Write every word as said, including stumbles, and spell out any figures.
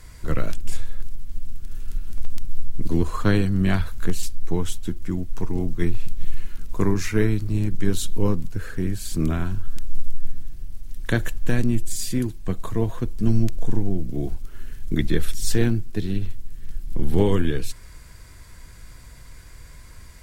Град. Глухая мягкость поступи упругой, кружение без отдыха и сна, как танец сил по крохотному кругу, где в центре воля.